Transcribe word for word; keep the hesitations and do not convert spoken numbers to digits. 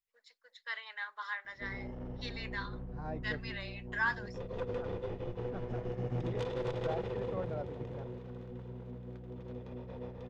कुछ कुछ करे ना, बाहर ना जाए, खेले ना, घर में रहे, डरा दो इसको। डरा दो